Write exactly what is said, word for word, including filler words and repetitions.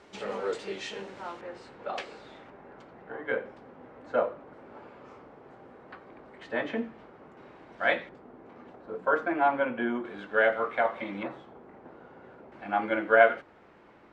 internal rotation value. Very good. So, extension, right? So the first thing I'm going to do is grab her calcaneus, and I'm going to grab it